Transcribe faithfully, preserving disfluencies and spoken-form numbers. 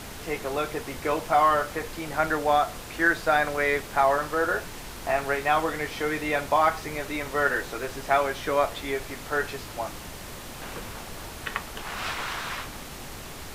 take a look at the GoPower fifteen hundred watt pure sine wave power inverter. And right now we're going to show you the unboxing of the inverter. So this is how it would show up to you if you purchased one.